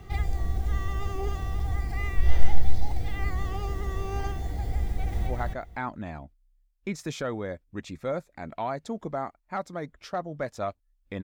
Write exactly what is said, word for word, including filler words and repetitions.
Hacker out now. It's the show where Richie Firth and I talk about how to make travel better in